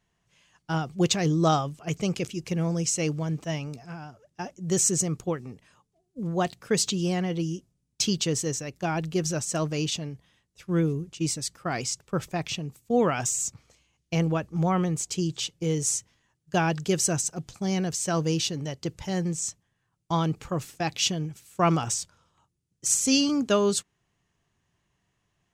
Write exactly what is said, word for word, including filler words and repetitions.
uh, which I love. I think if you can only say one thing, uh, uh, this is important. What Christianity teaches is that God gives us salvation through Jesus Christ, perfection for us. And what Mormons teach is God gives us a plan of salvation that depends on perfection from us. Seeing those